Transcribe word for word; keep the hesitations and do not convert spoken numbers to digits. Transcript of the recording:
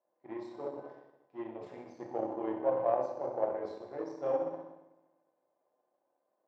Cristo, que no fim se conclui com a Páscoa, com a ressurreição,